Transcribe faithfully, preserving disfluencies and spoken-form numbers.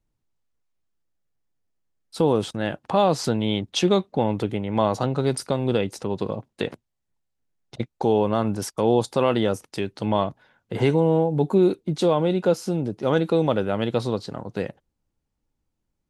そうですね。パースに中学校の時にまあさんかげつかんぐらい行ってたことがあって、結構なんですか、オーストラリアっていうとまあ、英語の、僕一応アメリカ住んでて、アメリカ生まれでアメリカ育ちなので、